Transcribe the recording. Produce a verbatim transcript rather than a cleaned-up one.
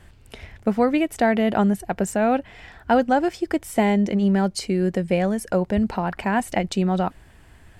Before we get started on this episode, I would love if you could send an email to the veil is open podcast at gmail dot com.